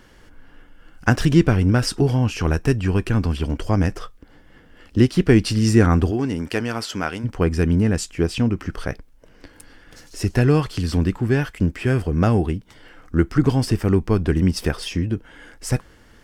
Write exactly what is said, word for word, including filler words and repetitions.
Intrigué par une masse orange sur la tête du requin d'environ trois mètres, l'équipe a utilisé un drone et une caméra sous-marine pour examiner la situation de plus près. C'est alors qu'ils ont découvert qu'une pieuvre maori, le plus grand céphalopode de l'hémisphère sud,